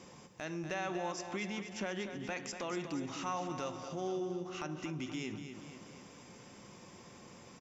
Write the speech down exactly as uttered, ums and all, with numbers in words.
And there was pretty tragic backstory to how the whole hunting began.